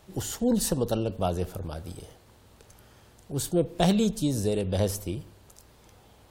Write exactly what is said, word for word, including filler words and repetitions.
उसूल से मुतल्लक वाज़ेह फरमा दिए। उसमें पहली चीज़ ज़ेर बहस थी